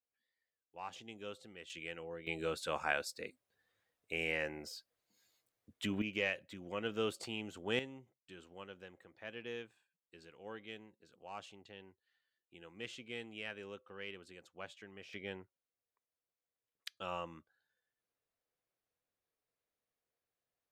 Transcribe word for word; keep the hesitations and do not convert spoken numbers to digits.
Washington goes to Michigan, Oregon goes to Ohio State. And do we get, do one of those teams win? Is one of them competitive? Is it Oregon? Is it Washington? You know, Michigan, yeah, they look great. It was against Western Michigan. Um,